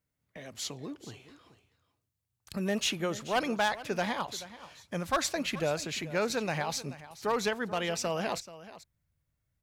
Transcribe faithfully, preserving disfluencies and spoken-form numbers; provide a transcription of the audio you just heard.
Absolutely. And then she goes running back to the house. And the first thing she does is she goes in the house and throws everybody else out of the house.